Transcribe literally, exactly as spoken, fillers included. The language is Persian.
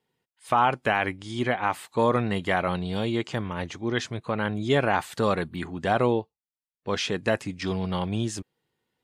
فرد درگیر افکار و نگرانی‌هایی که مجبورش میکنن یه رفتار بیهوده رو با شدتی جنون‌آمیز